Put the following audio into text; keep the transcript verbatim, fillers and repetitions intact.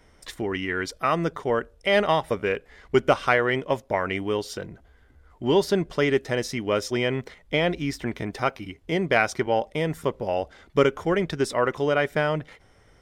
four years on the court and off of it with the hiring of Barney Wilson. Wilson played at Tennessee Wesleyan and Eastern Kentucky in basketball and football, but according to this article that I found,